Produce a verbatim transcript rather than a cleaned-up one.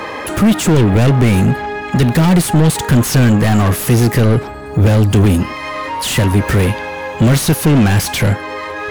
spiritual well-being that God is most concerned than our physical well-doing. Shall we pray? Merciful Master,